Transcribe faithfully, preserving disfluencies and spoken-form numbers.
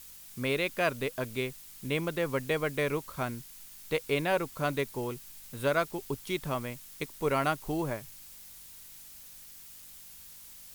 ਮੇਰੇ ਘਰ ਦੇ ਅੱਗੇ ਨਿੰਮ ਦੇ ਵੱਡੇ ਵੱਡੇ ਰੁੱਖ ਹਨ, ਤੇ ਇਹਨਾਂ ਰੁੱਖਾਂ ਦੇ ਕੋਲ ਜ਼ਰਾ ਕੁ ਉੱਚੀ ਥਾਵੇਂ ਇੱਕ ਪੁਰਾਣਾ ਖੂਹ ਹੈ.